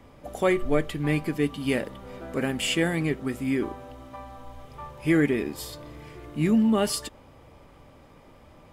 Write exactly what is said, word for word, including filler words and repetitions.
quite what to make of it yet, but I'm sharing it with you. Here it is. You must